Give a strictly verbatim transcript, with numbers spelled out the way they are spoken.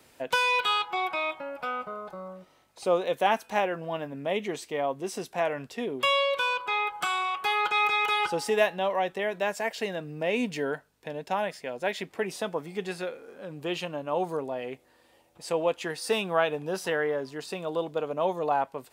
So if that's pattern one in the major scale, this is pattern two. So see that note right there? That's actually in the major pentatonic scale. It's actually pretty simple. If you could just envision an overlay. So what you're seeing right in this area is you're seeing a little bit of an overlap of